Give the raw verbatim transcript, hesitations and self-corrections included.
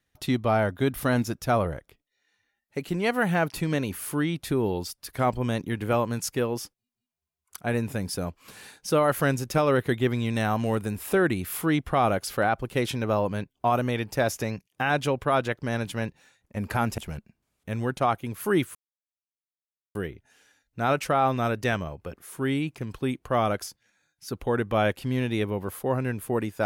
to you by our good friends at Telerik. Hey, can you ever have too many free tools to complement your development skills? I didn't think so. So our friends at Telerik are giving you now more than thirty free products for application development, automated testing, agile project management, and content management. And we're talking free, free. Not a trial, not a demo, but free, complete products supported by a community of over four hundred forty thousand